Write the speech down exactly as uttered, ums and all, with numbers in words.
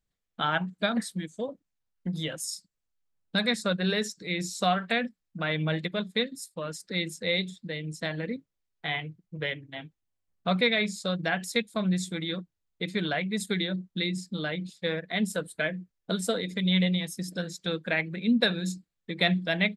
R comes before yes. Okay, so the list is sorted by multiple fields. First is age, then salary, and then name. Okay, guys, so that's it from this video. If you like this video, please like, share, and subscribe. Also, if you need any assistance to crack the interviews, you can connect